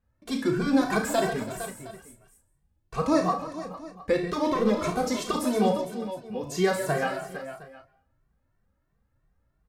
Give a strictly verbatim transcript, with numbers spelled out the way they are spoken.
工夫が隠されています。例えばペットボトルの形一つにも持ちやすさや